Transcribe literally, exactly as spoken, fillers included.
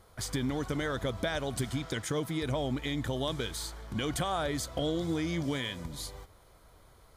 In North America battled to keep their trophy at home in Columbus. No ties, only wins.